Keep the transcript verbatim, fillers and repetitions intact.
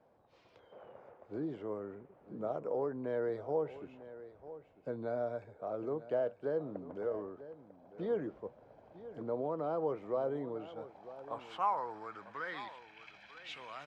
These were not ordinary horses. And uh, I looked at them, they were beautiful. And the one I was riding was a, a sorrel with a blaze. So I